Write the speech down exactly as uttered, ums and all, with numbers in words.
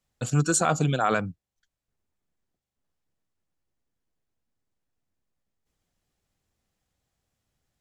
ألفين وتسعة فيلم العالمي.